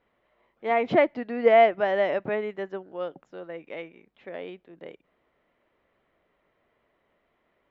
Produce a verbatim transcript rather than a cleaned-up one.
Yeah, I tried to do that, but like apparently it doesn't work. So like I try to like